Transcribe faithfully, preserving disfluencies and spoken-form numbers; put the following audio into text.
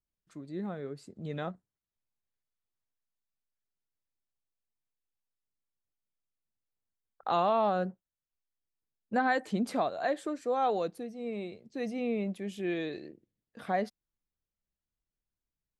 主机上游戏，你呢？哦，那还挺巧的。哎，说实话，我最近最近就是